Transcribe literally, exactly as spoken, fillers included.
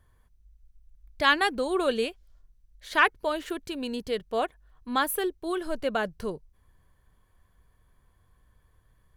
টানা দৌড়লে ষাট পঁয়ষট্টি মিনিটের পর মাসল পুল হতে বাধ্য